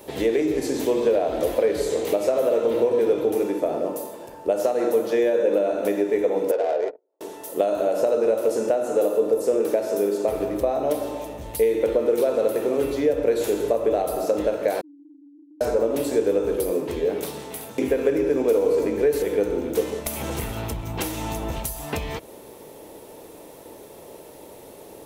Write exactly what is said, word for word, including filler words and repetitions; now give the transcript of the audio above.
Gli eventi si svolgeranno presso la Sala della Concordia del Comune di Fano, la Sala Ipogea della Mediateca Montanari, la Sala di rappresentanza della Fondazione di Cassa di Risparmio di Fano e, per quanto riguarda la tecnologia, presso il Fab Lab Sant'Arcangelo della musica e della tecnologia. Intervenite numerose, l'ingresso è gratuito.